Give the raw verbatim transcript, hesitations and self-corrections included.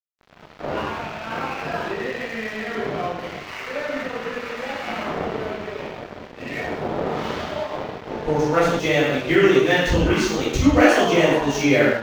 For WrestleJam, a yearly event till recently, two WrestleJams this year.